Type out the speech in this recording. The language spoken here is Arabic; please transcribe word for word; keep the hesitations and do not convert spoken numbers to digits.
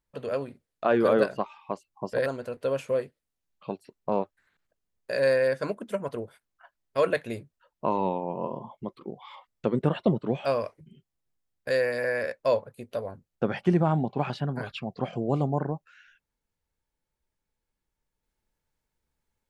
برضه أوي، ايوه ايوه الغردقة، صح، حصل حصل. فهي مترتبة شوية. خلص اه. آآ، فممكن تروح مطروح، هاقول لك ليه. اه مطروح، طب انت رحت مطروح؟ آه، آآ، آه، أكيد طبعًا. طب احكي لي بقى عن مطروح عشان انا ما أ رحتش مطروح ولا مره.